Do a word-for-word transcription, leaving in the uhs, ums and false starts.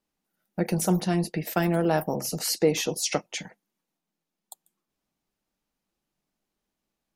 There can sometimes be finer levels of spatial structure.